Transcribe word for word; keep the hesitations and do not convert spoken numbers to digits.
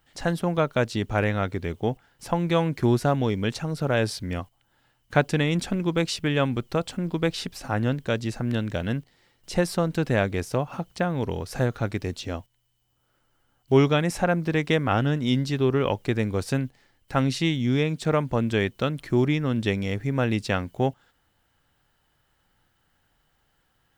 찬송가까지 발행하게 되고 성경 교사 모임을 창설하였으며 같은 해인 천구백십일 년부터 천구백십사 년까지 삼 년간은 체스헌트 대학에서 학장으로 사역하게 되지요. 몰간이 사람들에게 많은 인지도를 얻게 된 것은 당시 유행처럼 번져있던 교리 논쟁에 휘말리지 않고